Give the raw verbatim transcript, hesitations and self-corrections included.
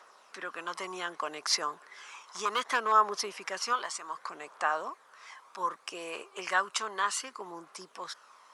pero que no tenían conexión. Y en esta nueva musificación las hemos conectado, porque el gaucho nace como un tipo